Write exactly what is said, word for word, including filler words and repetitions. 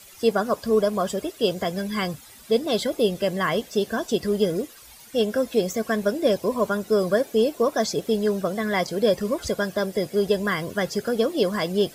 Chị Võ Ngọc Thu đã mở sổ tiết kiệm tại ngân hàng, đến nay số tiền kèm lãi chỉ có chị Thu giữ. Hiện câu chuyện xoay quanh vấn đề của Hồ Văn Cường với phía cố ca sĩ Phi Nhung vẫn đang là chủ đề thu hút sự quan tâm từ cư dân mạng và chưa có dấu hiệu hạ nhiệt.